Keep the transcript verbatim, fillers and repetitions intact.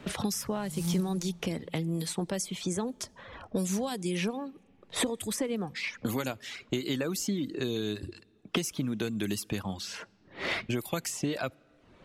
François, effectivement, dit qu'elles elles ne sont pas suffisantes. On voit des gens se retrousser les manches. Voilà. Et, et là aussi, euh, qu'est-ce qui nous donne de l'espérance ? Je crois que c'est à